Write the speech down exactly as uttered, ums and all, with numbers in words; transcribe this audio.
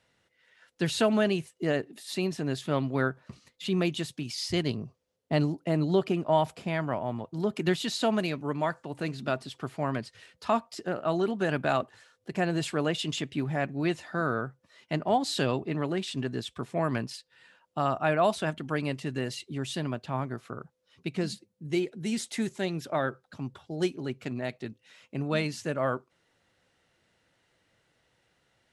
There's so many uh, scenes in this film where she may just be sitting and and looking off camera almost. Look, there's just so many remarkable things about this performance. Talk a, a little bit about the kind of this relationship you had with her, and also in relation to this performance, uh, I would also have to bring into this your cinematographer, because the these two things are completely connected in ways that are